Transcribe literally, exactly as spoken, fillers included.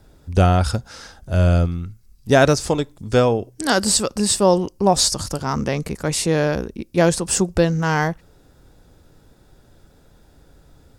dagen. Um, ja, dat vond ik wel... Nou, het is, het is wel lastig eraan, denk ik. Als je juist op zoek bent naar